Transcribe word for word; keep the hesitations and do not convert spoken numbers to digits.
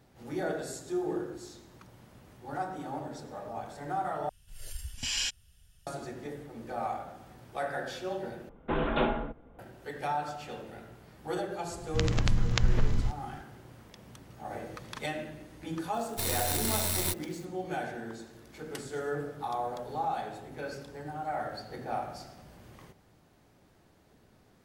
We are the stewards. We're not the owners of our lives. They're not our lives. It's a gift from God, like our children. They're God's children. We're their custodians for a period of time. All right? And because of that, we must take reasonable measures to preserve our lives, because they're not ours, they're God's.